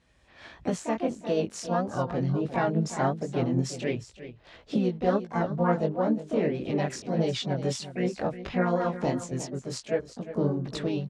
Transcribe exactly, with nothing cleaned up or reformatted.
The second gate swung open and he found himself again in the street. He had built out more than one theory in explanation of this freak of parallel fences with a strip of gloom between.